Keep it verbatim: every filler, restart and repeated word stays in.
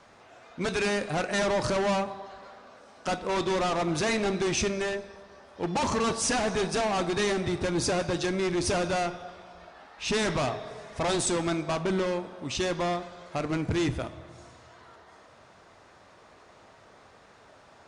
مدري هر ايرو خوا قد اودورا رمزينا بيشنه وبخرط سهدة زوعة قديم دي تم سهدة جميل وسهدة شيبة فرنسو من بابلو وشيبة هر من بريثا